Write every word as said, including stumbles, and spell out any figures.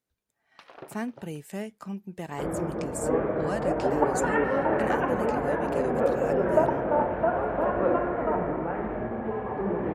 Pfandbriefe konnten bereits mittels Orderklausel an andere Gläubiger übertragen werden.